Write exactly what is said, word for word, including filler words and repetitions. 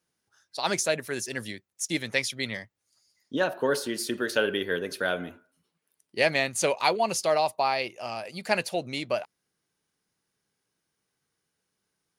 So I'm excited for this interview. Steven, thanks for being here. Yeah, of course, dude. Super excited to be here. Thanks for having me. Yeah, man. So I want to start off by, uh, you kind of told me, but